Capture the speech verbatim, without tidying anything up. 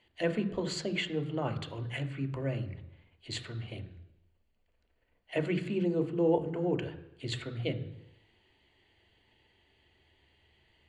Every pulsation of light on every brain is from him. Every feeling of law and order is from him.